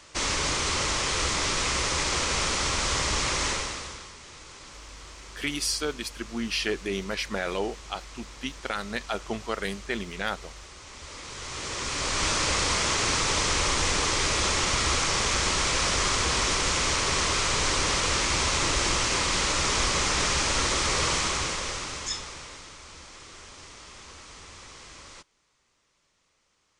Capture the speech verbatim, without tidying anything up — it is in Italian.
Chris distribuisce dei marshmallow a tutti tranne al concorrente eliminato.